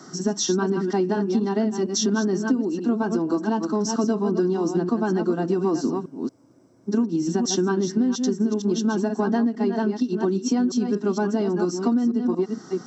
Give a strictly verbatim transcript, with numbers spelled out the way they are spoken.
Zatrzymany w kajdanki na ręce trzymane z tyłu i prowadzą go klatką schodową do nieoznakowanego radiowozu. Drugi z zatrzymanych mężczyzn również ma zakładane kajdanki i policjanci wyprowadzają go z komendy powiatowej.